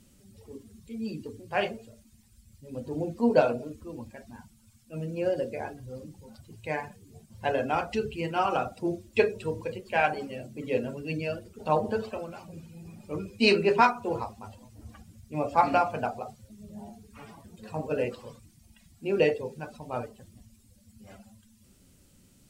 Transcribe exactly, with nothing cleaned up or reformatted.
Cái gì tôi cũng thấy hết rồi, nhưng mà tôi muốn cứu đời, muốn cứu bằng cách nào? Nó mới nhớ là cái ảnh hưởng của Thích Ca, hay là nó trước kia nó là thuộc trực thuộc của Thích Ca đi nữa, bây giờ nó mới cứ nhớ thấu thức trong nó, rồi tìm cái pháp tu học mà. Nhưng mà pháp đó phải độc lập, không có lệ thuộc. Nếu lệ thuộc nó không bao giờ chấp nhận.